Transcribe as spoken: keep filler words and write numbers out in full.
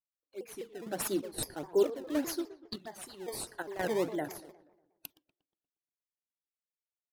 Existen pasivos a corto plazo y pasivos a largo plazo.